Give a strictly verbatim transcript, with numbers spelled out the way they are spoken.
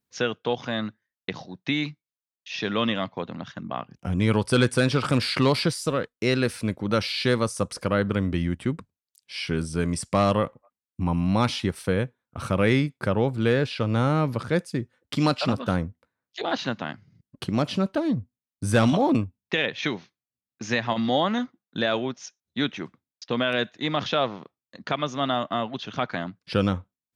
לייצר תוכן איכותי, שלא נראה קודם לכן בארץ. אני רוצה לציין שלכם שלושה עשר אלף נקודה שבע סאבסקרייברים ביוטיוב, שזה מספר ממש יפה, אחרי קרוב לשנה וחצי, כמעט שנתיים. כמעט שנתיים. כמעט שנתיים. זה המון. תראה, שוב, זה המון לערוץ יוטיוב. זאת אומרת, אם עכשיו, כמה זמן הערוץ שלך קיים? שנה.